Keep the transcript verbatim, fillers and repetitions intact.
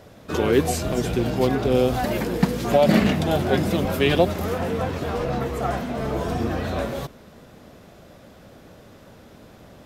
Kreuz, aus dem Grund äh, fahren immer links und quer.